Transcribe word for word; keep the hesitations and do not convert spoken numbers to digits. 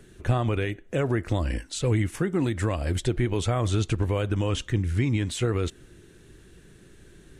accommodate every client, so he frequently drives to people's houses to provide the most convenient service.